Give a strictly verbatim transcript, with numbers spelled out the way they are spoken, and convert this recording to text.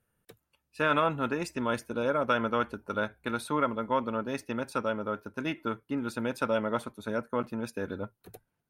See on andnud eestimaistele erataimetootjatele, kellest suuremad on koondunud Eesti Metsataimetootjate Liitu, kindluse metsataimekasvatuse jätkuvalt investeerida.